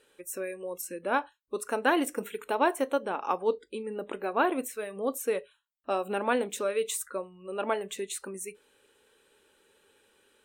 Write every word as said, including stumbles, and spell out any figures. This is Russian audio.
свои эмоции, да. Вот скандалить, конфликтовать — это да, а вот именно проговаривать свои эмоции в нормальном человеческом, на нормальном человеческом языке.